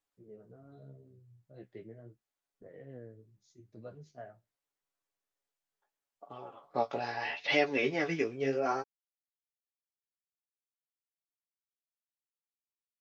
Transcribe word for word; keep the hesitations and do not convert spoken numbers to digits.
nhưng mà nó có thể tìm đến anh để xin tư vấn sao. Ờ, hoặc là theo em nghĩ nha, ví dụ như, ơ